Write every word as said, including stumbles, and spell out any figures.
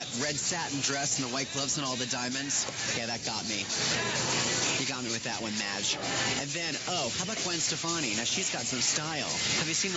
Red satin dress and the white gloves and all the diamonds. Yeah, that got me. You got me with that one, Madge. And then, oh, how about Gwen Stefani? Now, she's got some style. Have you seen the